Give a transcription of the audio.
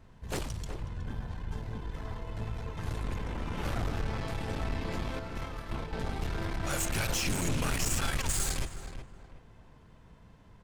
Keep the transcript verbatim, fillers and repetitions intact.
I've got you in my sights.